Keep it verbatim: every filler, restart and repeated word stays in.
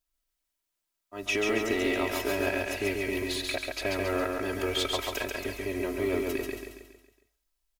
Majority of the Ethiopians capture members of the Ethiopian nobility.